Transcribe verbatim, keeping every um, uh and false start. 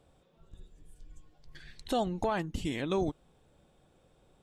纵贯铁路